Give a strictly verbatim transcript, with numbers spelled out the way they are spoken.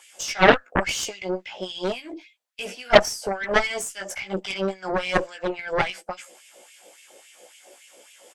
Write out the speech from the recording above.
sharp or shooting pain, if you have soreness that's kind of getting in the way of living your life